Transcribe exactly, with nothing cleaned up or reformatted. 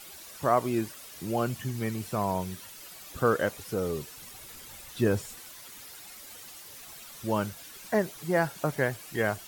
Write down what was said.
probably is one too many songs per episode. Just one. And yeah, okay, yeah,